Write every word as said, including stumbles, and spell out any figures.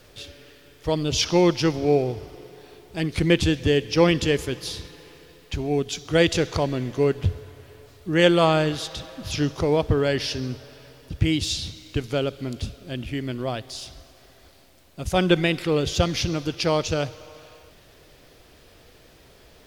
from the scourge of war and committed their joint efforts towards greater common good, realized through cooperation, peace, development, and human rights. A fundamental assumption of the Charter